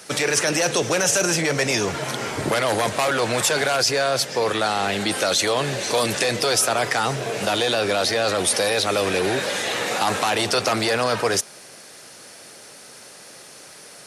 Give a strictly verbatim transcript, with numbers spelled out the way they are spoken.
Gutiérrez, candidato, buenas tardes y bienvenido. Bueno, Juan Pablo, muchas gracias por la invitación, contento de estar acá, darle las gracias a ustedes, a la W, Amparito también, hombre, por estar.